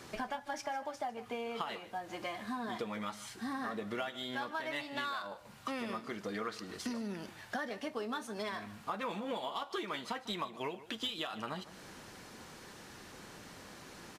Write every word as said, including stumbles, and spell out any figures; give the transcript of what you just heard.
片っ端から起こしてあげてっていう感じで、はい、いいと思います。なのでブラギに乗ってね、リーダーをかけまくるとよろしいですよ。ガーディアン結構いますね。あ、でももうあっという間にさっき今ごろっぴき、いやななひき